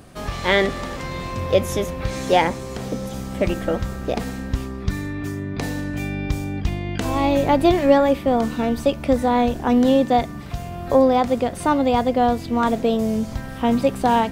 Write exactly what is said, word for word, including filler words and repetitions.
And it's just, yeah, it's pretty cool, yeah. I, I didn't really feel homesick because I, I knew that all the other some of the other girls might have been homesick, so I